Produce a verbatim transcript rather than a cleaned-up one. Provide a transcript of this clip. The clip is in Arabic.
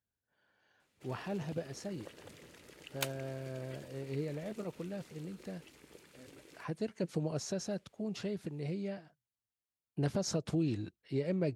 وحالها بقى سيء. فهي العبرة كلها في ان انت هتركب في مؤسسة تكون شايف ان هي نفسها طويل، يا اما